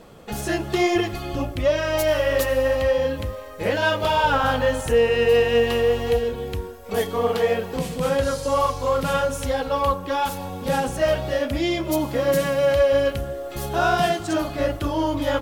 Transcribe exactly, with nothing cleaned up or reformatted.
Sentir tu piel, el amanecer, recorrer tu cuerpo con ansia loca y hacerte mi mujer, ha hecho que tú me